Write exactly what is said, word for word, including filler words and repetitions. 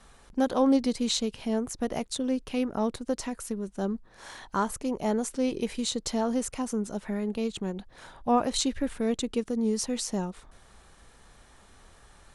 Not only did he shake hands, but actually came out to the taxi with them, asking Annesley if he should tell his cousins of her engagement, or if she preferred to give the news herself.